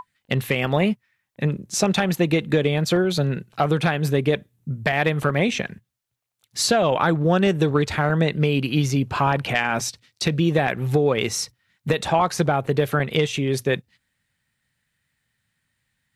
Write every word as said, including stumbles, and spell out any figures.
and family. And sometimes they get good answers and other times they get bad information. So I wanted the Retirement Made Easy podcast to be that voice that talks about the different issues that